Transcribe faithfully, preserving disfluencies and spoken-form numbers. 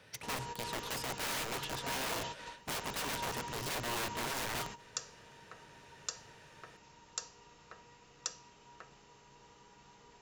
qui sont très sympas, les chansons euh, écoutez, moi ça me fait plaisir de, de les avoir.